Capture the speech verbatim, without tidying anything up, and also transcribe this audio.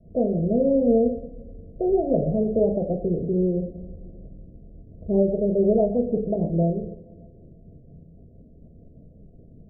ก่อนหน้านี้ก็ยังเห็นทำตัวปกติดีใครจะไปรู้ว่าเราก็คิดแบบนั้น